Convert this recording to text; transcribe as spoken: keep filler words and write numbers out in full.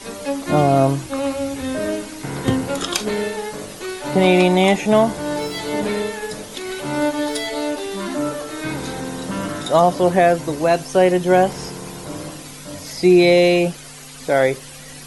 Um, Canadian National. It also has the website address. C A, sorry,